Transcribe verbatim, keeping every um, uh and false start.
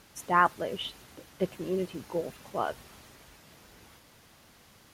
established the community golf club.